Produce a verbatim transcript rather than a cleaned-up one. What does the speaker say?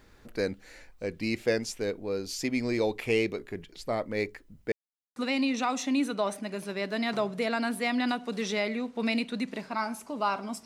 And a defense that was seemingly okay, but could just not make big. Sloveniji žal še ni zadostnega zavedanja, da obdelana zemlja na podeželju pomeni tudi prehransko varnost.